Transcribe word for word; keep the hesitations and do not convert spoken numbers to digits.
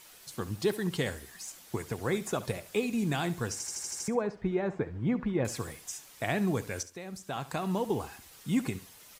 from different carriers with the rates up to eighty-nine percent U S P S and U P S rates. And with the Stamps dot com mobile app, you can